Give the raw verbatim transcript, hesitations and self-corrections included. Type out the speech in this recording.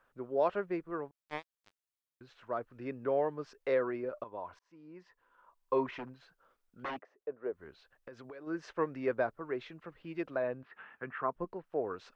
The water vapor of is derived from the enormous area of our seas, oceans, lakes, and rivers, as well as from the evaporation from heated lands and tropical forests